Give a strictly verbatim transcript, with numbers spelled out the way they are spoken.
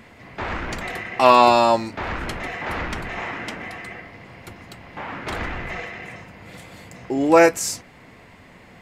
Um... Let's...